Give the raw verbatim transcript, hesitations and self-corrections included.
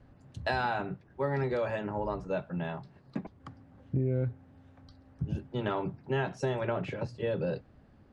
Um, we're gonna go ahead and hold on to that for now. Yeah. You know, not saying we don't trust you, but